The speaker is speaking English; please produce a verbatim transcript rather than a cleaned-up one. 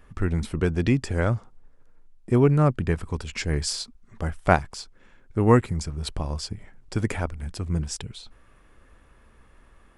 prudence forbid the detail, it would not be difficult to trace, by facts, the workings of this policy to the cabinets of ministers.